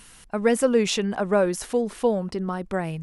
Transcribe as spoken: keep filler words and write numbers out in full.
A resolution arose full-formed in my brain.